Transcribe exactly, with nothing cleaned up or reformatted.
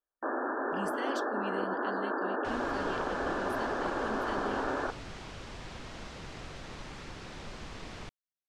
Giza eskubideen aldeko ekintzaile eta gizarte ekintzailea